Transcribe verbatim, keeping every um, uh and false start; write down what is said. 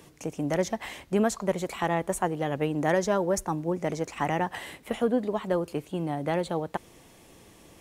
وثلاثين درجة، دمشق درجة الحرارة تصعد إلى أربعين درجة، واسطنبول درجة الحرارة في حدود ال واحد وثلاثين درجة.